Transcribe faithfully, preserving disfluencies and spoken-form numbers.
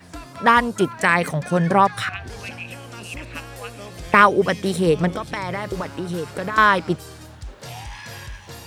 ด้านจิตใจของคนรอบข้างด้วยในช่วงนี้นะคะดาวอุบัติเหตุมันก็แปลได้อุบัติเหตุก็ได้ปิด